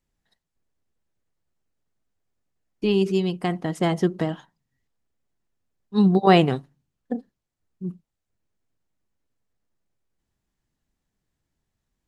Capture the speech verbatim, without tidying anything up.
Sí, sí, me encanta, o sea, súper. Bueno,